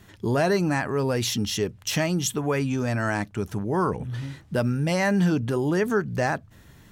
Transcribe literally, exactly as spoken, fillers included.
letting that relationship change the way you interact with the world. Mm-hmm. The man who delivered that